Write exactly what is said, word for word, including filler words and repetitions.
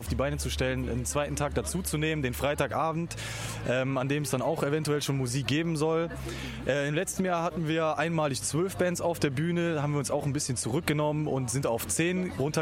auf die Beine zu stellen, einen zweiten Tag dazu zu nehmen, den Freitagabend, ähm, an dem es dann auch eventuell schon Musik geben soll. Äh, im letzten Jahr hatten wir einmalig zwölf Bands auf der Bühne, da haben wir uns auch ein bisschen zurückgenommen und sind auf zehn runter